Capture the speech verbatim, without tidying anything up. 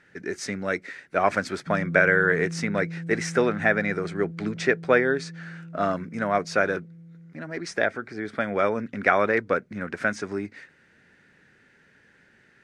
It, it seemed like the offense was playing better. It seemed like they still didn't have any of those real blue chip players, um, you know, outside of, you know, maybe Stafford because he was playing well in, in Galladay, but, you know, defensively